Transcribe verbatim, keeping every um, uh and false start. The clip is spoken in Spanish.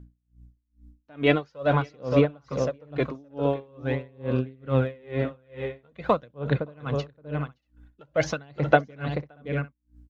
también usó demasiado bien los conceptos que tuvo del libro de Don Quijote, porque Quijote de la Mancha. Los personajes también, que están bien